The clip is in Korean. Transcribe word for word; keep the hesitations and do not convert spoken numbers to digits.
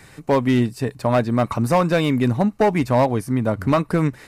법이 정하지만 감사원장의 임기는 헌법이 정하고 있습니다. 그만큼